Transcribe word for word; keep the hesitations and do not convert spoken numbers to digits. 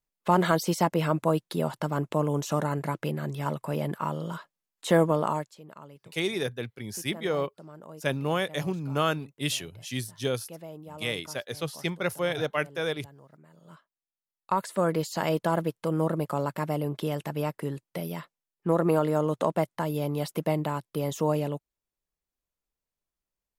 vanhan sisäpihan poikkijohtavan polun soran rapinan jalkojen alla. Katie desde el principio, o sea, no es, es un non-issue. She's just gay. O sea, eso siempre fue de parte de la... Oxfordissa ei tarvittu nurmikolla kävelyn kieltäviä kylttejä. Nurmi oli ollut opettajien ja stipendaattien suojelu.